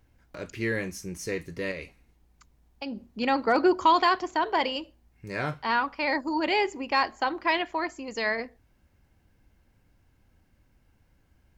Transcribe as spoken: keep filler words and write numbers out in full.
appearance and saved the day. And, you know, Grogu called out to somebody. Yeah. I don't care who it is. We got some kind of Force user.